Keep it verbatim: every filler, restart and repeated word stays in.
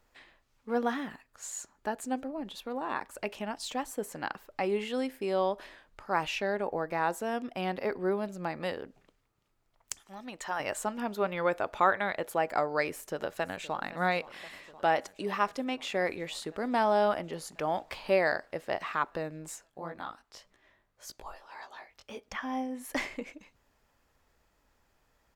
Relax. That's number one. Just relax. I cannot stress this enough. I usually feel pressure to orgasm and it ruins my mood. Let me tell you, sometimes when you're with a partner, it's like a race to the finish line, right? But you have to make sure you're super mellow and just don't care if it happens or not. Spoiler alert, it does.